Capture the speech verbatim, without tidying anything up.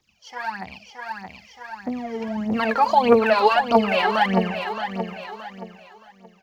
ใช่ใช่ใช่มันก็คงรู้แล้วว่าตรงเนี้ยมัน